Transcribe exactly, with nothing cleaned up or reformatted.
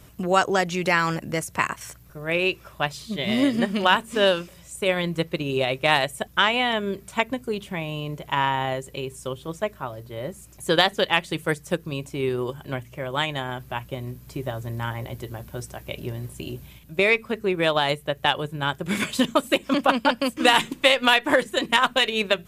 What led you down this path? Great question. Lots of serendipity, I guess. I am technically trained as a social psychologist. So that's what actually first took me to North Carolina back in two thousand nine. I did my postdoc at U N C. Very quickly realized that that was not the professional sandbox that fit my personality the